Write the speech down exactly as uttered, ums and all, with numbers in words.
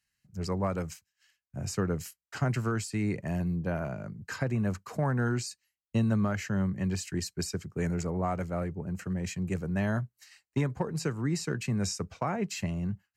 There's a lot of uh, sort of controversy and uh, cutting of corners in the mushroom industry specifically, and there's a lot of valuable information given there. The importance of researching the supply chain